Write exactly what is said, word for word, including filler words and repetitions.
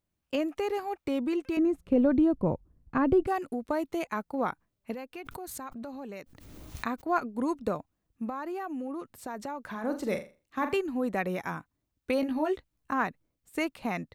ᱮᱱᱛᱮᱨᱮᱦᱚᱸ table tennis ᱠᱷᱮᱞᱚᱸᱰᱤᱭᱟᱹ ᱠᱚ ᱟᱹᱰᱤᱜᱟᱱ ᱩᱯᱟᱹᱭᱛᱮ ᱟᱠᱚᱣᱟᱜ ᱨᱮᱠᱮᱴ ᱠᱚ ᱥᱟᱵ ᱫᱚᱦᱚ ᱞᱮᱫ, ᱟᱠᱚᱣᱟᱜ ᱜᱨᱩᱯ ᱫᱚ ᱵᱟᱨᱭᱟ ᱢᱩᱲᱩᱫ ᱥᱟᱡᱟᱣ ᱜᱷᱟᱨᱚᱸᱡᱽ ᱨᱮ ᱦᱟᱹᱴᱤᱧ ᱦᱩᱭ ᱫᱟᱲᱮᱭᱟᱜᱼᱟ, ᱯᱮᱱᱦᱳᱞᱰ ᱟᱨ ᱥᱮᱠᱦᱮᱱᱰ ᱾